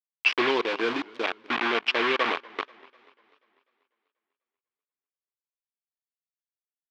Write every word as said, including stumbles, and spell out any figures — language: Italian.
sono realizzati in acciaio ramato.